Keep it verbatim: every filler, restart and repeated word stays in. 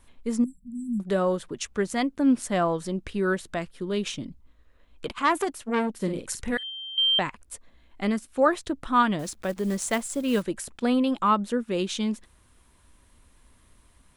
is not those which present themselves in pure speculation. It has its roots in experiential facts, and is forced upon us by the necessity of explaining observations